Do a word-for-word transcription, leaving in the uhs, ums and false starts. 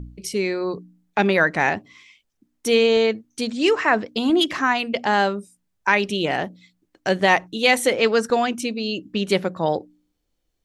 to America, did did you have any kind of idea that, yes, it was going to be, be difficult,